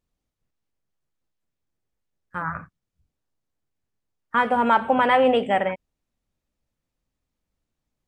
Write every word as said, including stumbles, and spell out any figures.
हाँ। हाँ, तो हम आपको मना भी नहीं कर रहे हैं।